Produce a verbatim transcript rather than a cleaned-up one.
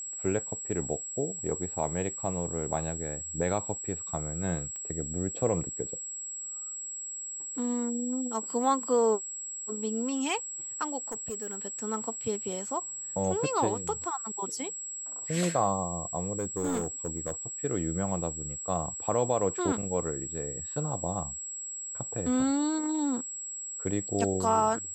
블랙커피를 먹고 여기서 아메리카노를 만약에 메가커피에서 가면은 되게 물처럼 느껴져. 음, 아, 그만큼 밍밍해? 한국 커피들은 베트남 커피에 비해서? 어, 풍미가 그치. 어떻다는 거지? 풍미가 응, 아무래도 거기가 커피로 유명하다 보니까 바로바로 응, 좋은 거를 이제 쓰나 봐, 카페에서. 음, 그리고, 약간,